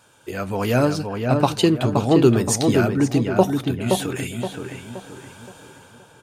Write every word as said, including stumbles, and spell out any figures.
et Avoriaz appartiennent au grand domaine skiable des Portes du Soleil.